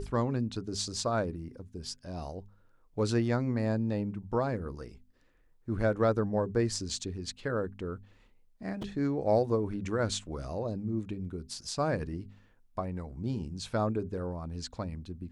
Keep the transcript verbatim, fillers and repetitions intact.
thrown into the society of this L was a young man named Brierly, who had rather more basis to his character, and who, although he dressed well and moved in good society, by no means founded thereon his claim to be